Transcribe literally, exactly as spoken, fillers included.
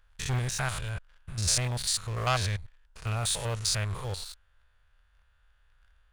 If you miss out uh, the same obstacle rising, and that's all at the same course.